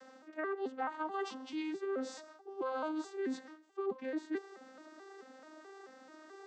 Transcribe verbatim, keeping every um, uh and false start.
There is not how much Jesus loves his focus.